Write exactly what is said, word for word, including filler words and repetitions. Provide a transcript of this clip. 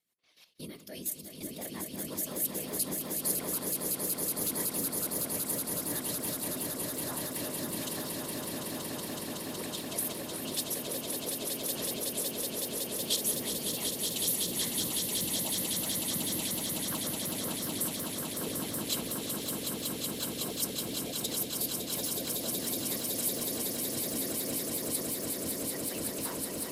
Jinak to jistě